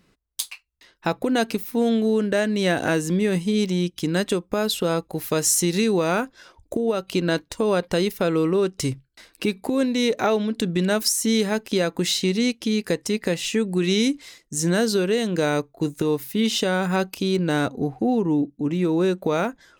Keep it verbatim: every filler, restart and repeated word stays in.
Hakuna kifungu ndani ya azimio hili kinachopaswa kufasiriwa kuwa kinatoa taifa lolote, kikundi au mtu binafsi haki ya kushiriki katika shughuli zinazolenga kudhoofisha haki na uhuru uliowekwa